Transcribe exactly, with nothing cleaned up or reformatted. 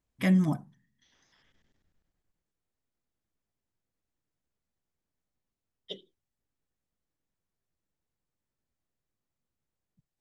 กันหมด